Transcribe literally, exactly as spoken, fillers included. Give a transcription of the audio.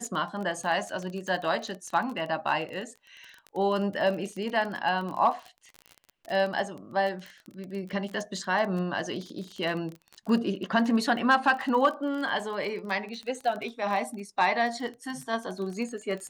machen. Das heißt also dieser deutsche Zwang, der dabei ist. Und ähm, ich sehe dann ähm, oft, ähm, also weil, wie, wie kann ich das beschreiben? Also ich, ich ähm, gut, ich, ich konnte mich schon immer verknoten. Also meine Geschwister und ich, wir heißen die Spider Sisters. Also du siehst es jetzt